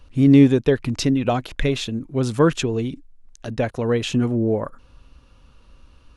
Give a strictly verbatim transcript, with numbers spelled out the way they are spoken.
He knew that their continued occupation was virtually a declaration of war.